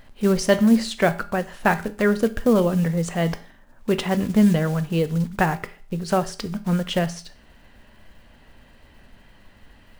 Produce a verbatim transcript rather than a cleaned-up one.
He was suddenly struck by the fact that there was a pillow under his head, which hadn't been there when he had leant back, exhausted, on the chest.